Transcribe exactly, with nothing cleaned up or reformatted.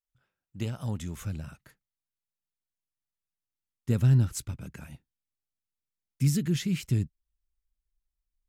Der Audioverlag. Der Weihnachtspapagei. Diese Geschichte,